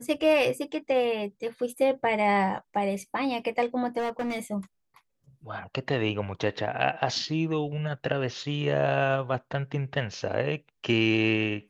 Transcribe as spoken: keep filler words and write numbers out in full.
Sé que, sé que te, te fuiste para, para España. ¿Qué tal? ¿Cómo te va con eso? Bueno, ¿qué te digo, muchacha? Ha, ha sido una travesía bastante intensa, ¿eh? Que,